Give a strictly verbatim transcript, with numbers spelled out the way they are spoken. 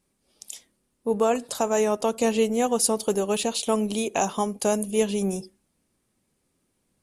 Houbold travaille en tant qu'ingénieur au centre de recherche Langley à Hampton, Virginie.